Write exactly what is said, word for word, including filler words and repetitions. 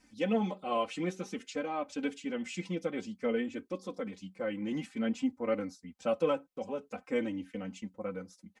Jenom všimli jste si včera, předevčírem všichni tady říkali, že to, co tady říkají, není finanční poradenství. Přátelé, tohle také není finanční poradenství.